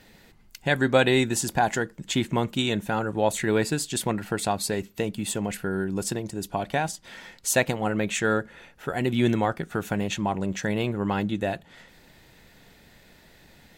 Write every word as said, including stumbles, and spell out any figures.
Hey everybody, this is Patrick, the Chief Monkey and founder of Wall Street Oasis. Just wanted to first off say thank you so much for listening to this podcast. Second, want to make sure for any of you in the market for financial modeling training, remind you that